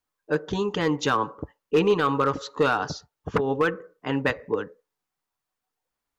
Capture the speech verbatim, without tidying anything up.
A king can jump any number of squares forward and backward.